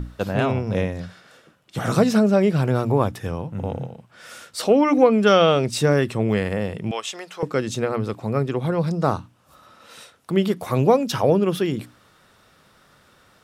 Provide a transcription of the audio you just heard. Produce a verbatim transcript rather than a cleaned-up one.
잖아요. 음. 네. 여러 가지 상상이 가능한 것 같아요. 음. 어, 서울광장 지하의 경우에 뭐 시민 투어까지 진행하면서 관광지로 활용한다. 그럼 이게 관광 자원으로서 이